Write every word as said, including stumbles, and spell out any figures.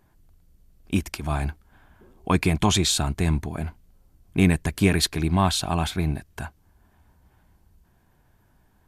Itki vain, oikein tosissaan tempuen, niin että kieriskeli maassa alas rinnettä.